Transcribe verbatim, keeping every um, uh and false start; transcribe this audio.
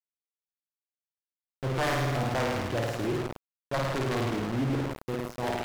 Total du campagne cassé, quatre-vingt-deux mille sept cent